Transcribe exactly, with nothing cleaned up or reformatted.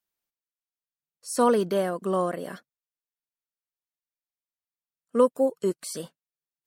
Soli Deo Gloria. Luku yksi.